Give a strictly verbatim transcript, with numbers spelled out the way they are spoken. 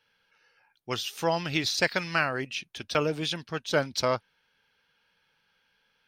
was from his second marriage to television presenter